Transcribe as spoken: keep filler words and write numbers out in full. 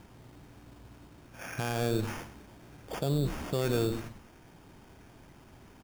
has some sort of